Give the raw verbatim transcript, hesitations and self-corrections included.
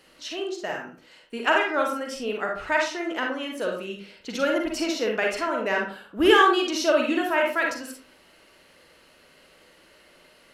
change them. The other girls on the team are pressuring Emily and Sophie to join the petition by telling them, we all need to show a unified front to this.